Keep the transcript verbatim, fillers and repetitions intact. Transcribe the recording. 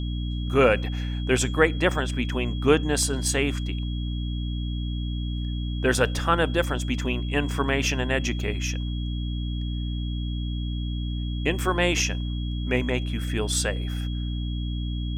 good. There's a great difference between goodness and safety. There's a ton of difference between information and education. Information may make you feel safe.